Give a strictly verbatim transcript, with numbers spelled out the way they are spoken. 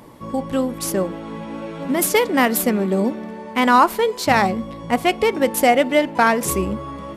who proved so. Mister Narasimulu, an orphan child affected with cerebral palsy,